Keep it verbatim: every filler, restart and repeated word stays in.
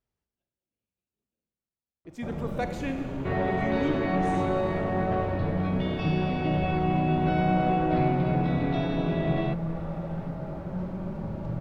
It's either perfection or you lose.